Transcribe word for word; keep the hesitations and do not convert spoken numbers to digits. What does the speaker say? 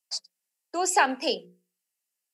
do something.